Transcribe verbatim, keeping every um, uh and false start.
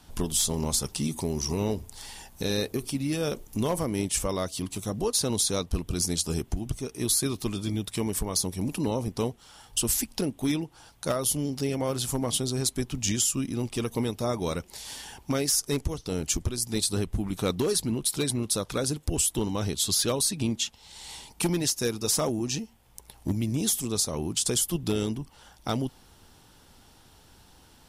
produção nossa aqui com o João, é, eu queria novamente falar aquilo que acabou de ser anunciado pelo presidente da República. Eu sei, doutor Edenildo, que é uma informação que é muito nova, então o senhor fique tranquilo caso não tenha maiores informações a respeito disso e não queira comentar agora. Mas é importante, o presidente da República, há dois minutos, três minutos atrás, ele postou numa rede social o seguinte, que o Ministério da Saúde, o ministro da Saúde, está estudando a mudança